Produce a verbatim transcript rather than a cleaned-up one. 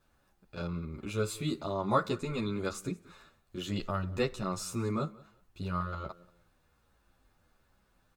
Euh, je suis en marketing à l'université. J'ai un deck en cinéma, puis un,